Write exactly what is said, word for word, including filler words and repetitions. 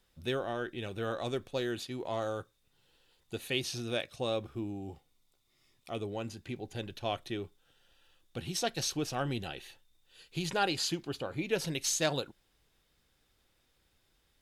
there are, you know, there are other players who are the faces of that club who are the ones that people tend to talk to. But he's like a Swiss Army knife. He's not a superstar. He doesn't excel at